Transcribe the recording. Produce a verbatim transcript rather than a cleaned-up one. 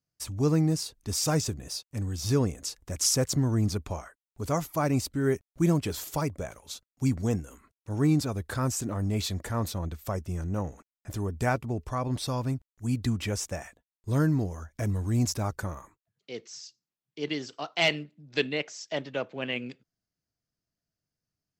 It's willingness, decisiveness, and resilience that sets Marines apart. With our fighting spirit, we don't just fight battles, we win them. Marines are the constant our nation counts on to fight the unknown. And through adaptable problem solving, we do just that. Learn more at marines dot com. It's, it is, uh, and the Knicks ended up winning